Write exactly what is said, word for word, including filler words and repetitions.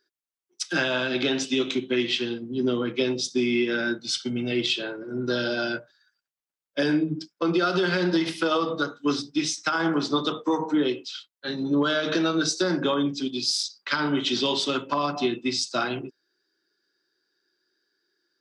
uh, against the occupation, you know, against the uh, discrimination. And uh, and on the other hand, they felt that was this time was not appropriate. And in a way, I can understand going to this Cannes, which is also a party at this time.